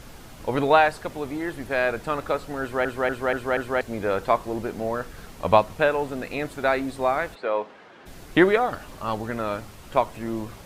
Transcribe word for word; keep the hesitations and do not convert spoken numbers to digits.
Over the last couple of years, we've had a ton of customers write me to talk a little bit more about the pedals and the amps that I use live. So here we are. Uh, we're going to talk through